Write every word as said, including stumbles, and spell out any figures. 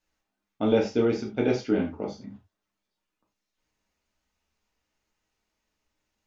unless there is a pedestrian crossing.